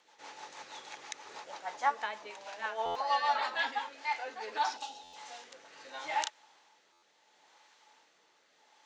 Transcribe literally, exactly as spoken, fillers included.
Kacang tajik lah. Oh.